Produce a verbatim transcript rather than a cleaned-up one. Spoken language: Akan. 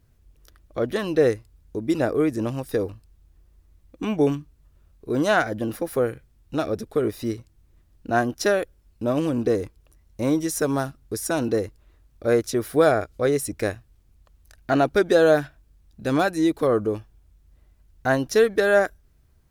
Ɔdwen dɛ obi na oridi ne ho fɛw. Mbom, onyaa adwen fofor na ɔdze kɔr fie. Na nkyɛr na ohun dɛ enyigyesɛm a osiandɛ ɔyɛ kyerɛwfua a ɔyɛ sika. Anapa biara, dɛm adze yi kɔr do. Ankyɛr biara